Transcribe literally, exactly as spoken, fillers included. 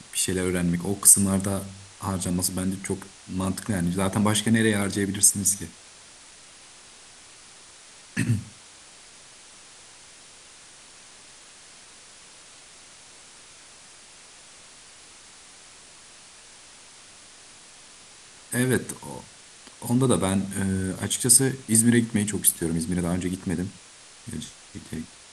bir şeyler öğrenmek, o kısımlarda harcanması bence çok mantıklı yani. Zaten başka nereye harcayabilirsiniz ki? Evet, o- onda da ben e, açıkçası İzmir'e gitmeyi çok istiyorum. İzmir'e daha önce gitmedim. Gerçekten